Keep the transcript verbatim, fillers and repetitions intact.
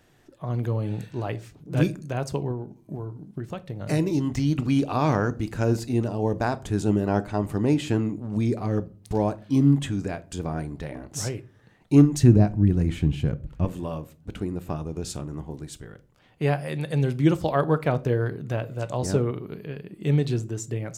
ongoing life. That, we, that's what we're we're reflecting on. And indeed we are, because in our baptism and our confirmation, we are brought into that divine dance. Right. Into that relationship of love between the Father, the Son, and the Holy Spirit. Yeah, and, and there's beautiful artwork out there that, that also yeah. uh, images this dance.